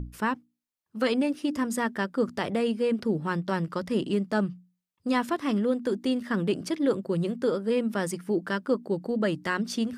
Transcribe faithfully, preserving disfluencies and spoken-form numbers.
pháp. Vậy nên khi tham gia cá cược tại đây, game thủ hoàn toàn có thể yên tâm. Nhà phát hành luôn tự tin khẳng định chất lượng của những tựa game và dịch vụ cá cược của Cu bảy tám chín